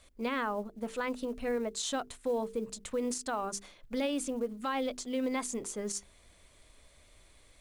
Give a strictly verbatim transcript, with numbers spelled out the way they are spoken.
Now the flanking pyramids shot forth into twin stars, blazing with violet luminescences.